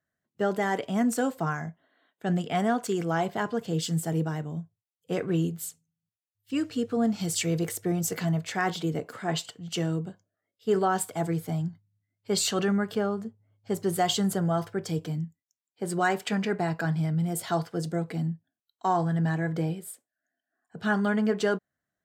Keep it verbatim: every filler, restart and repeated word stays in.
Bildad and Zophar, from the N L T Life Application Study Bible. It reads, "Few people in history have experienced the kind of tragedy that crushed Job. He lost everything. His children were killed, his possessions and wealth were taken. His wife turned her back on him, and his health was broken, all in a matter of days. Upon learning of Job,